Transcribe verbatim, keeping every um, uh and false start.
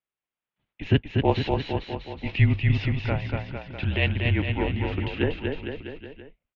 Is it, is it possible if you, if you some kind to lend me your body for today?